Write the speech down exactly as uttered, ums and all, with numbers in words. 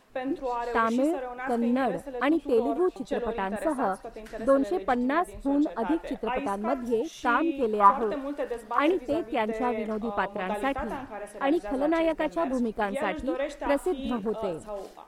तामिळ, कन्नड आणि तेलुगू चित्रपटांसह दोनशे पन्नासहून अधिक चित्रपटांमध्ये काम केले आहे आणि ते त्यांच्या विनोदी पात्रांसाठी आणि खलनायकाच्या भूमिकांसाठी प्रसिद्ध होते.